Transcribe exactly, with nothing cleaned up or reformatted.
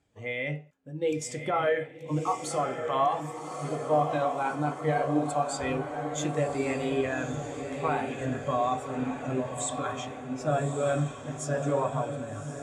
here that needs to go on the upside of the bar. We've got the bar down like that, and that creates a watertight seal should there be any um, play in the bar from a lot of splashing. So um, let's uh, drill our holes now.